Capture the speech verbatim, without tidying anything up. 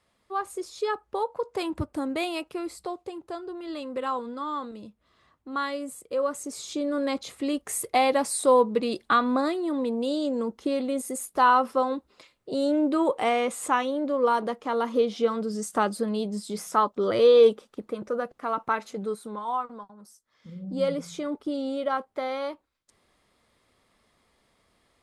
Eu assisti há pouco tempo também, é que eu estou tentando me lembrar o nome, mas eu assisti no Netflix, era sobre a mãe e o menino que eles estavam indo, eh, saindo lá daquela região dos Estados Unidos de Salt Lake, que tem toda aquela parte dos Mormons, e eles Hum. tinham que ir até